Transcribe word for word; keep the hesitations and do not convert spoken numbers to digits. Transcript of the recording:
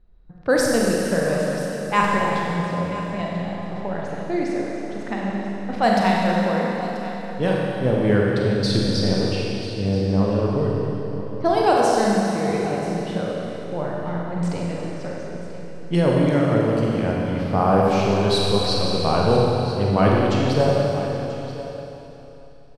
first midweek service after National Wednesday and before our six thirty service, which is kind of a fun time to record. Yeah, yeah, we are between the soup and sandwich, and now we'll record. Tell me about the sermon series that you chose for our Wednesday midweek services. Yeah, we are, are looking at the five shortest books of the Bible. And why did we choose that?